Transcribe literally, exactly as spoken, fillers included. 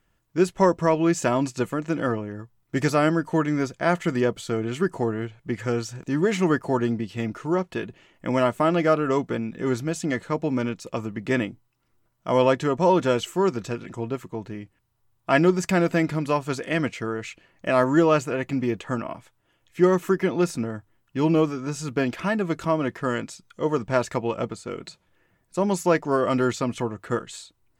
This part probably sounds different than earlier, because I am recording this after the episode is recorded, because the original recording became corrupted, and when I finally got it open, it was missing a couple minutes of the beginning. I would like to apologize for the technical difficulty. I know this kind of thing comes off as amateurish, and I realize that it can be a turnoff. If you're a frequent listener, you'll know that this has been kind of a common occurrence over the past couple of episodes. It's almost like we're under some sort of curse.